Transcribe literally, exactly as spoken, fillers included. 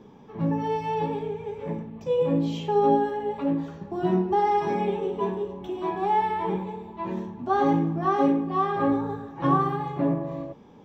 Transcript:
Pretty sure we're making it, but right now